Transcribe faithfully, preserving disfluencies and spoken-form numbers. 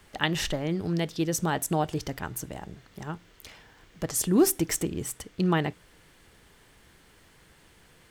einstellen, um nicht jedes Mal als Nordlicht erkannt zu werden. Ja? Aber das Lustigste ist, in meiner